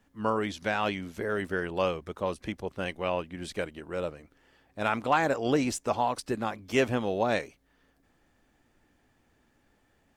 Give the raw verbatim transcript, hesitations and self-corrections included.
Murray's value very, very low because people think, well, you just got to get rid of him. And I'm glad at least the Hawks did not give him away.